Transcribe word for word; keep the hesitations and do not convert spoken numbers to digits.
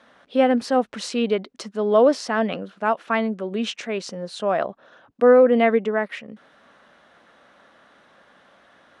He had himself proceeded to the lowest soundings without finding the least trace in the soil, burrowed in every direction.